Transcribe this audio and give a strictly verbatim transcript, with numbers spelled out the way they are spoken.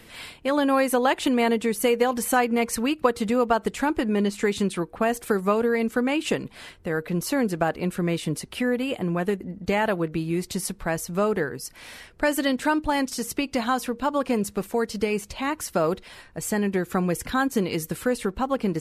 Illinois' election managers say they'll decide next week what to do about the Trump administration's request for voter information. There are concerns about information security and whether data would be used to suppress voters. President Trump plans to speak to House Republicans before today's tax vote. A senator from Wisconsin is the first Republican to